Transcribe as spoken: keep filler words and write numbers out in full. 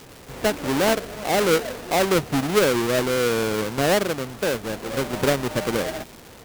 espectacular a lo, a lo Filiol, a lo Navarro Montoya, recuperando esa pelota.